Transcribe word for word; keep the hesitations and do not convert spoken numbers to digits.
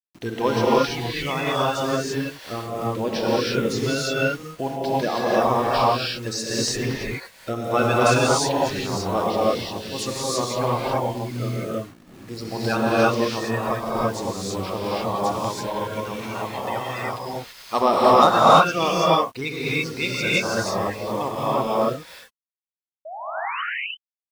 der deutsche Maschinenbauweise, ähm, deutsche Schützen und der amerikanische Ästhetik, ähm, weil wir das jetzt nicht aufnehmen. Aber ich, ich muss dazu sagen, ich habe auch äh, diese moderne Version auf jeden Fall bereits in Deutschland. Aber gerade gegen Gegensätze.